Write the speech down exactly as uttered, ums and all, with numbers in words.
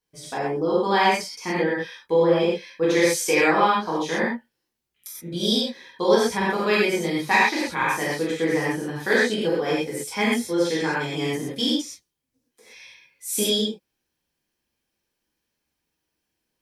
by localized tender bullae, which are sterile on culture. B. Bullous pemphigoid is an infectious process which presents in the first week of life as tense blisters on the hands and feet. C.